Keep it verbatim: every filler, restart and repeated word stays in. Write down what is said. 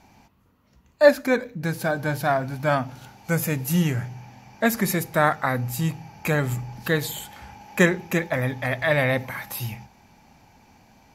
Est-ce que de sa, de sa, de, dans, dans ses dires, est-ce que cette star a dit qu'elle qu'elle, qu'elle, qu'elle, elle, elle, elle allait partir?